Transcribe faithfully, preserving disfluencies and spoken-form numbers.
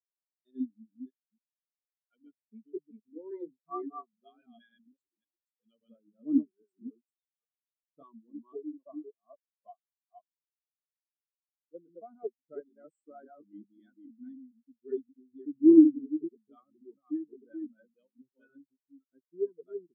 And I must speak of the glorious grace of thy man, and of thy wondrous works. Psalm one forty-five. When the clouds started outside out me the after night, the great the word of the God who appeared to them as Elton says, I feel that I could